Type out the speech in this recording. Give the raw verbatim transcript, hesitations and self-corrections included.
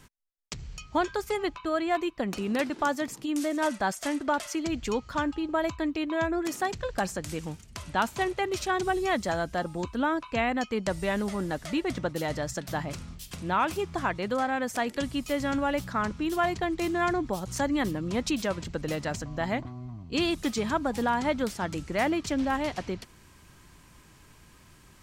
ਹੁਣ ਤੁਸੀਂ ਵਿਕਟੋਰੀਆ ਦੀ container deposit scheme ਦੇ ਨਾਲ ਦਸ ਸੈਂਟ ਵਾਪਸੀ ਲਈ ਜੋ ਖਾਣ ਪੀਣ ਵਾਲੇ ਕੰਟੇਨਰਾਂ ਨੂੰ ਰੀਸਾਈਕਲ ਕਰ ਸਕਦੇ ਹੋ। ਦਸ ਸੈਂਟ ਦੇ ਨਿਸ਼ਾਨ ਵਾਲੀਆਂ ਜ਼ਿਆਦਾਤਰ ਬੋਤਲਾਂ, ਕੈਨ ਅਤੇ ਡੱਬਿਆਂ ਨੂੰ ਹੁਣ ਨਕਦੀ ਵਿੱਚ ਬਦਲਿਆ ਜਾ ਸਕਦਾ ਹੈ। ਨਾਲ ਹੀ ਤੁਹਾਡੇ ਦੁਆਰਾ ਰੀਸਾਈਕਲ ਕੀਤੇ ਜਾਣ ਵਾਲੇ ਖਾਣ ਪੀਣ ਵਾਲੇ ਕੰਟੇਨਰਾਂ ਨੂੰ ਬਹੁਤ ਸਾਰੀਆਂ ਨਵੀਆਂ ਚੀਜ਼ਾਂ ਵਿੱਚ ਬਦਲਿਆ ਜਾ ਸਕਦਾ ਹੈ। ਇਹ ਇੱਕ ਅਜਿਹਾ ਬਦਲਾਅ ਹੈ ਜੋ ਸਾਡੇ ਗ੍ਰਹਿ ਲਈ ਚੰਗਾ ਹੈ ਅਤੇ